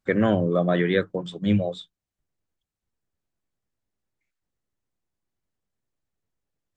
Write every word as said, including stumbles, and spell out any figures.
que no, la mayoría consumimos.